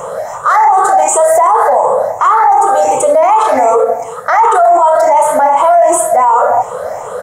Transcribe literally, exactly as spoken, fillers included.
I want to be successful. I want to be international. I don't want to let my parents down.